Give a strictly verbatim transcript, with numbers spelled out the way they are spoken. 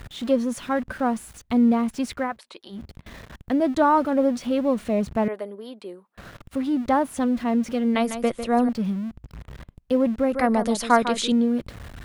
She gives us hard crusts and nasty scraps to eat, and the dog under the table fares better than we do, for he does sometimes get a nice, nice bit thrown to him. It would break, break our mother's, our mother's heart, heart if she knew it.